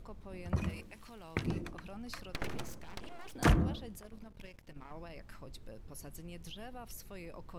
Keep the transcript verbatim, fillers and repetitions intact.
pojętej ekologii, ochrony środowiska i można zgłaszać zarówno projekty małe, jak choćby posadzenie drzewa w swojej okolicy,